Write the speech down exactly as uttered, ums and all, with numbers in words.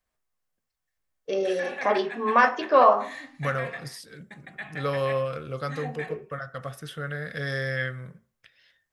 Eh, carismático. Bueno, s lo lo canto un poco para capaz te suene, em